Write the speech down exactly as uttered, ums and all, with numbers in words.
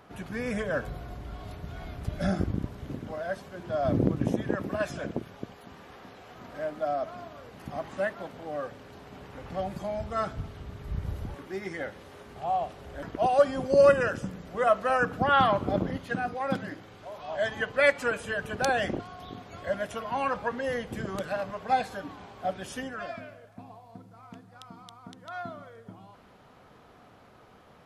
To be here for Espen, uh, for the Cedar Blessing, and uh, I'm thankful for the Tonkonga to be here. Oh. And all you warriors, we are very proud of each and every one of you, oh. and your veterans here today. And it's an honor for me to have the blessing of the Cedar.